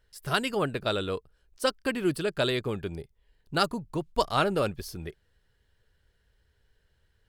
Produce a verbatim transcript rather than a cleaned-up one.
స్థానిక వంటకాలలో చక్కటి రుచుల కలయిక ఉంటుంది, నాకు గొప్ప ఆనందం అనిపిస్తుంది.